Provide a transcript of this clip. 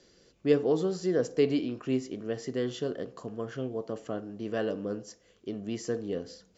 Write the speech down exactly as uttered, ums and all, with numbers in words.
We have also seen A steady increase in residential and commercial waterfront developments in recent years